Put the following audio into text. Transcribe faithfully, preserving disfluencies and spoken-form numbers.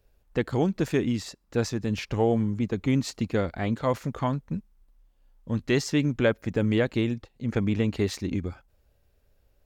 Der Grund dafür ist, dass wir den Strom wieder günstiger einkaufen konnten und deswegen bleibt wieder mehr Geld im Familienkessel über.